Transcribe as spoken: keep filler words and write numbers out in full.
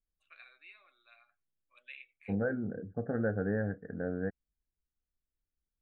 الفترة الإعدادية ولا ولا إيه؟ والله ال- الفترة الإعدادية الإعدادية